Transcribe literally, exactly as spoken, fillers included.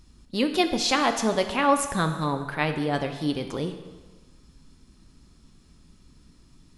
"You can pshaw till the cows come home," cried the other heatedly.